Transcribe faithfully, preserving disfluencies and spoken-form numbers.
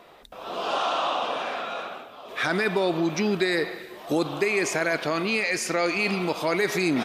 همه با وجود غده سرطانی اسرائیل مخالفیم.